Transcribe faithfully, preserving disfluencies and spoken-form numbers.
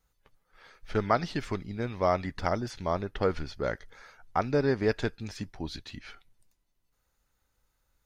Für manche von ihnen waren die Talismane Teufelswerk, andere werteten sie positiv.